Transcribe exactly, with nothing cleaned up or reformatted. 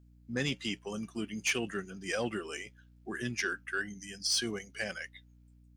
Many people, including children and the elderly, were injured during the ensuing panic.